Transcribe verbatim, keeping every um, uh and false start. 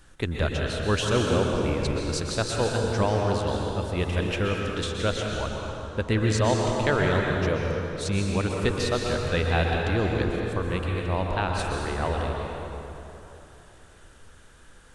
and Duchess were so well pleased with the successful and droll result of the adventure of the Distressed One that they resolved to carry on the joke, seeing what a fit subject they had to deal with for making it all pass for reality.